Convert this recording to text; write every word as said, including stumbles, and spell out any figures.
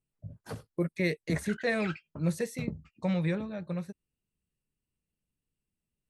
Porque existe, un- no sé si como bióloga conoces